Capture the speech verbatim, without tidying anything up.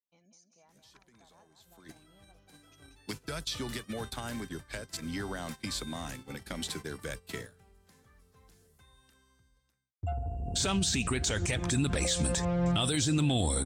Shipping is always free. With Dutch, you'll get more time with your pets and year-round peace of mind when it comes to their vet care. Some secrets are kept in the basement, others in the morgue.